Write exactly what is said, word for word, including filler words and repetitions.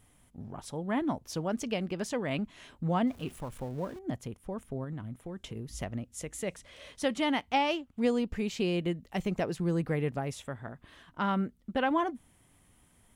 Russell Reynolds. So once again, give us a ring, one eight four four Wharton. That's eight four four, nine four two, seven eight six six. So Jenna, A, really appreciated. I think that was really great advice for her. Um, but I want to